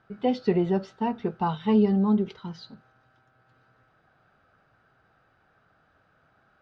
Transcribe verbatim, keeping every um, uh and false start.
et teste les obstacles par rayonnement d'ultrasons.